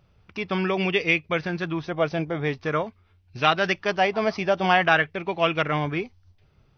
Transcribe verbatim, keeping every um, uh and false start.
कि तुम लोग मुझे एक पर्सन से दूसरे पर्सन पे भेजते रहो। ज़्यादा दिक्कत आई तो मैं सीधा तुम्हारे डायरेक्टर को कॉल कर रहा हूँ अभी।